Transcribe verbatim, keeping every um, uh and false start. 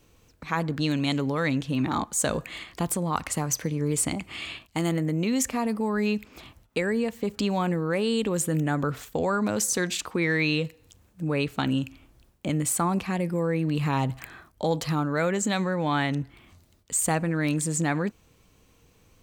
had to be when Mandalorian came out. So that's a lot because that was pretty recent. And then in the news category, Area fifty-one Raid was the number four most searched query. Way funny. In the song category, we had Old Town Road is number one. Seven Rings is number two.